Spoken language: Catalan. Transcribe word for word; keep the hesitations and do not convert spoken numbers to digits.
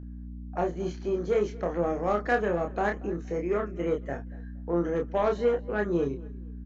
Es distingeix per la roca de la part inferior dreta, on reposa l'anyell.